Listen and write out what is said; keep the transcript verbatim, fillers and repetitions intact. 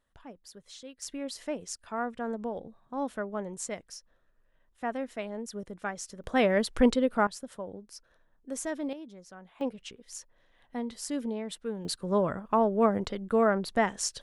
pipes with Shakespeare's face carved on the bowl, all for one and six. Feather fans with advice to the players printed across the folds, the seven ages on handkerchiefs, and souvenir spoons galore, all warranted Gorham's best,